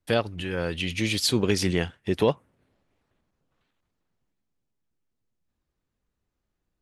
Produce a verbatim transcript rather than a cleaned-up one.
Faire du, euh, du jiu-jitsu brésilien. Et toi?